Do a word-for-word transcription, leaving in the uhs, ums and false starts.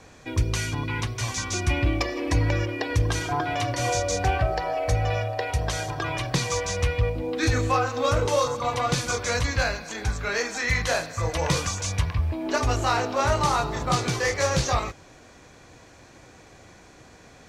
Did you find what it was, Mama, in the crazy dance, in this crazy dance awards? Jump aside, well, I'm about to take a chance.